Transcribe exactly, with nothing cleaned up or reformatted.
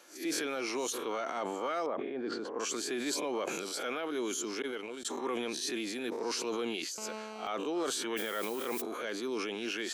относительно жесткого обвала индексы с прошлой среды снова восстанавливаются, уже вернулись к уровням середины прошлого месяца. А доллар сегодня рано утром уходил уже ниже